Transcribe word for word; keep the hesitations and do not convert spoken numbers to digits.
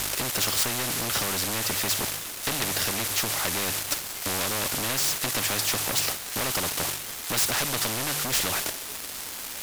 انت شخصيا من خوارزميات الفيسبوك اللي بتخليك تشوف حاجات وراء ناس انت مش عايز تشوفها اصلا ولا طلبتها. بس احب اطمنك مش لوحدك.